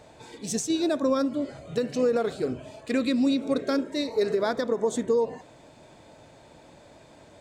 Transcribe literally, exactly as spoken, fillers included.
y se siguen aprobando dentro de la región. Creo que es muy importante el debate a propósito